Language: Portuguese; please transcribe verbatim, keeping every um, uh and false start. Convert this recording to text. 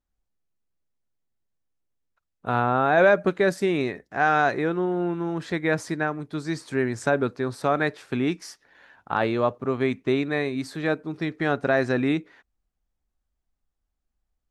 Ah, é é porque assim, ah, eu não, não cheguei a assinar muitos streamings, sabe? Eu tenho só Netflix, aí eu aproveitei, né? Isso já um tempinho atrás ali.